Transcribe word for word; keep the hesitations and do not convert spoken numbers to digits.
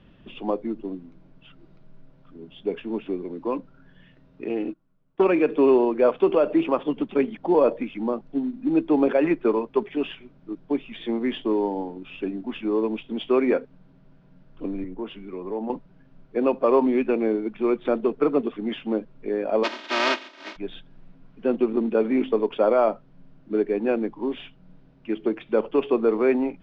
του Σωματείου των Συνταξιούχων Σιδηροδρομικών. Ε, τώρα για, το, για αυτό το ατύχημα, αυτό το τραγικό ατύχημα, που είναι το μεγαλύτερο, το πιο που έχει συμβεί στους ελληνικούς σιδηροδρόμους, στην ιστορία των ελληνικών σιδηροδρόμων. Ένα παρόμοιο ήταν, δεν ξέρω έτσι αν το πρέπει να το θυμίσουμε, ε, αλλά ήταν το εβδομήντα δύο στα Δοξαρά με δεκαεννιά νεκρούς και στο εξήντα οκτώ στο Δερβαίνι